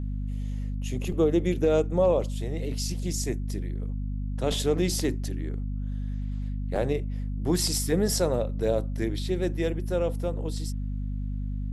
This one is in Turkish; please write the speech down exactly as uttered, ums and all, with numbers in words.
Çünkü böyle bir dayatma var. Seni eksik hissettiriyor. Taşralı hissettiriyor. Yani bu sistemin sana dayattığı bir şey ve diğer bir taraftan o sistem